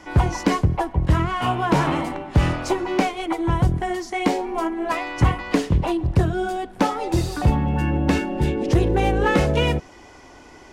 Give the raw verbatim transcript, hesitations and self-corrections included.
It's got the power. Too many lovers in one lifetime ain't good for you. You treat me like it.